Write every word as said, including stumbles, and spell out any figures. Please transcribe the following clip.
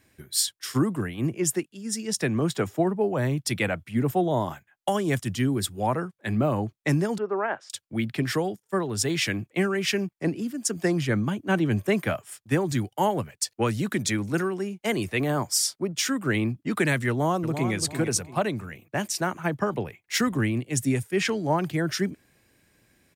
TruGreen is the easiest and most affordable way to get a beautiful lawn. All you have to do is water and mow, and they'll do the rest. Weed control, fertilization, aeration, and even some things you might not even think of. They'll do all of it, while you can do literally anything else. With TruGreen, you can have your lawn your looking lawn as looking good as a putting green. That's not hyperbole. TruGreen is the official lawn care treatment.